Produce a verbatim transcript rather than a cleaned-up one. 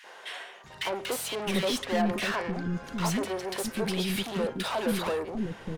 ein bisschen gerecht werden kann. Außerdem sind das wirklich viele tolle Folgen.